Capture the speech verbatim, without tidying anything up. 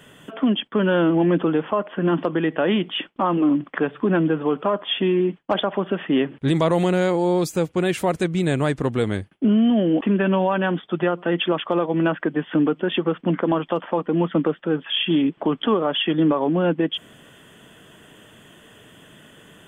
Atunci, până în momentul de față, ne-am stabilit aici, am crescut, ne-am dezvoltat și așa a fost să fie. Limba română o stăpânești foarte bine, nu ai probleme? Nu. Timp de nouă ani am studiat aici la Școala Românească de Sâmbătă și vă spun că m-a ajutat foarte mult să-mi păstrez și cultura și limba română, deci